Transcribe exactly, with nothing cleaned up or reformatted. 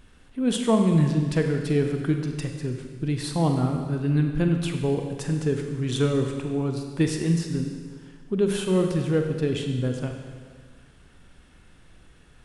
He was strong in his integrity of a good detective, but he saw now that an impenetrable, attentive reserve towards this incident would have served his reputation better.